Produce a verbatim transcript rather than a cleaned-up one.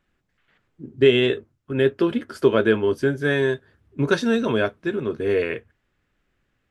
で、ネットフリックスとかでも全然昔の映画もやってるので、